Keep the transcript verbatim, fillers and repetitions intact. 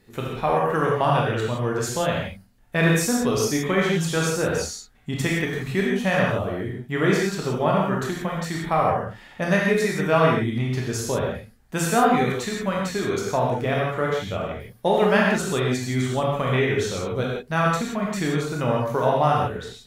for the power curve of monitors when we're displaying. At its simplest, the equation is just this. You take the computed channel value, you raise it to the one over two point two power, and that gives you the value you need to display. This value of two point two is called the gamma correction value. Older Mac displays use one point eight or so, but now two point two is the norm for all monitors.